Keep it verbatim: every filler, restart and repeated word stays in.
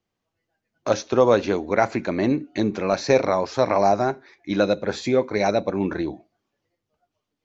Es troba geogràficament entre la serra o serralada i la depressió creada per un riu.